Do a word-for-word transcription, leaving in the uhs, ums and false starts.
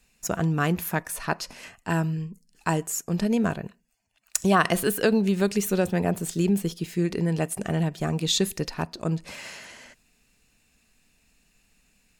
so an Mindfucks hat ähm, als Unternehmerin. Ja, es ist irgendwie wirklich so, dass mein ganzes Leben sich gefühlt in den letzten eineinhalb Jahren geschiftet hat und